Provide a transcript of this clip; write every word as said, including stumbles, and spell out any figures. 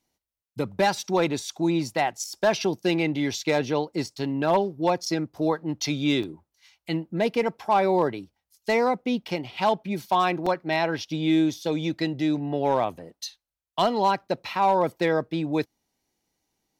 The best way to squeeze that special thing into your schedule is to know what's important to you and make it a priority. Therapy can help you find what matters to you so you can do more of it. Unlock the power of therapy with